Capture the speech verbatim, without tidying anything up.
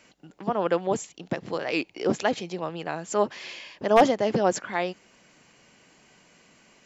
one of the most impactful, like it was life changing for me lah. So when I watched the entire film I was crying